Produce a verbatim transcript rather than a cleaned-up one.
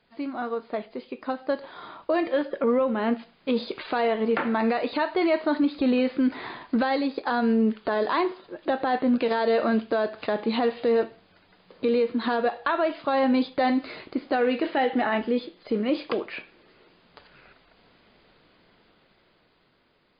sieben Euro sechzig gekostet und ist Romance. Ich feiere diesen Manga. Ich habe den jetzt noch nicht gelesen, weil ich am ähm, Teil eins dabei bin gerade und dort gerade die Hälfte gelesen habe. Aber ich freue mich, denn die Story gefällt mir eigentlich ziemlich gut.